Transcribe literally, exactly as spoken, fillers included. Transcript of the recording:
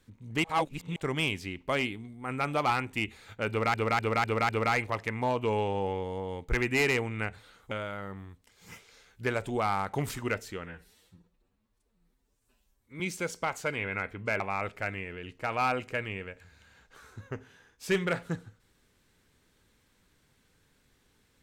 ventiquattro mesi, poi andando avanti eh, dovrai, dovrai, dovrai, dovrai, dovrai in qualche modo prevedere un eh, della tua configurazione. mister Spazzaneve, no, è più bello Cavalcaneve, il Cavalcaneve. Sembra